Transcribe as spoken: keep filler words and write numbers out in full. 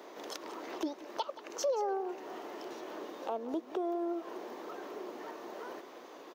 Pikachu and Miku.